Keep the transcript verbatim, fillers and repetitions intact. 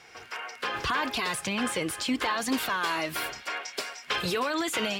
Podcasting since two thousand five. You're listening